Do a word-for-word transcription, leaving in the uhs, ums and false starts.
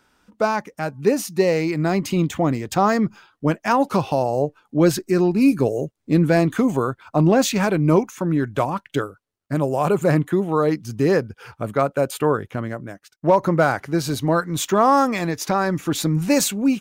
Back at this day in nineteen twenty, a time when alcohol was illegal in Vancouver unless you had a note from your doctor. And a lot of Vancouverites did. I've got that story coming up next. Welcome back. This is Martin Strong, and it's time for some This Week